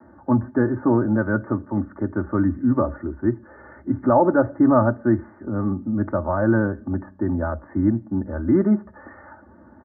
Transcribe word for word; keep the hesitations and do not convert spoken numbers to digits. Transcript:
Und der ist so in der Wertschöpfungskette völlig überflüssig. Ich glaube, das Thema hat sich ähm, mittlerweile mit den Jahrzehnten erledigt.